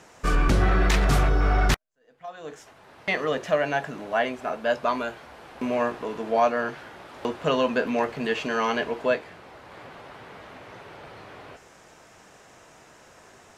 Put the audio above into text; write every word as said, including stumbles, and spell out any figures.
It probably looks, can't really tell right now because the lighting's not the best, but I'm going to more of the water. We'll put a little bit more conditioner on it real quick.